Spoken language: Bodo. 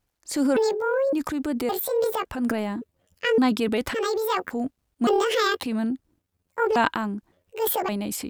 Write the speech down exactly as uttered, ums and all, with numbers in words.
सोहोरनि बयनिख्रुइबो देरसिन बिजाब फानग्राया नागिरबाय थानाय बिजाबखौ मोननो हायाखैमोन। अब्ला आं गोसो बायनायसै।